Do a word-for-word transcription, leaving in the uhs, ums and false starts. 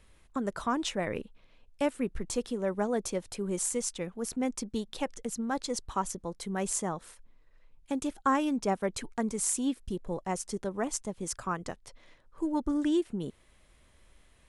On the contrary, every particular relative to his sister was meant to be kept as much as possible to myself. And if I endeavor to undeceive people as to the rest of his conduct, who will believe me?